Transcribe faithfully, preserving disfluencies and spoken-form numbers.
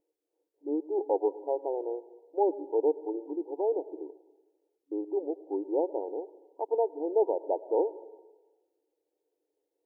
এইটো অৱস্থাৰ কাৰণে মই বিপদত পৰিম বুলি ভবাই নাছিলোঁ। এইটো মোক কৈ দিয়াৰ কাৰণে আপোনাক ধন্যবাদ ডাক্তৰ।